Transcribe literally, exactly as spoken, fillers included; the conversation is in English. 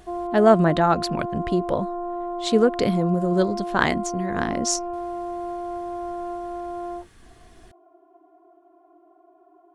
I love my dogs more than people." She looked at him with a little defiance in her eyes.